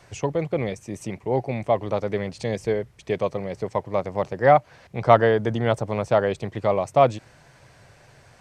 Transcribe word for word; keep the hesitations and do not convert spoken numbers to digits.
șoc pentru că nu este simplu. Oricum, facultatea de medicină, se știe toată lumea, este o facultate foarte grea, în care de dimineața până seara ești implicat la stagii.